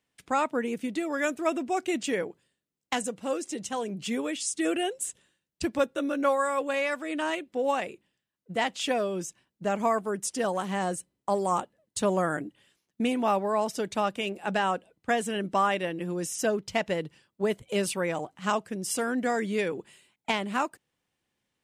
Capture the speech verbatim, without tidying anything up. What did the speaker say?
property. If you do, we're going to throw the book at you. As opposed to telling Jewish students to put the menorah away every night. Boy, that shows that Harvard still has a lot to learn. Meanwhile, we're also talking about President Biden, who is so tepid with Israel. How concerned are you? And how